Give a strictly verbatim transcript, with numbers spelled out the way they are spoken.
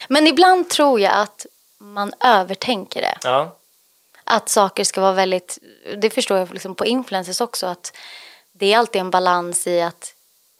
Men ibland tror jag att man övertänker det. Ja. Att saker ska vara väldigt... Det förstår jag liksom på influencers också. Att det är alltid en balans i att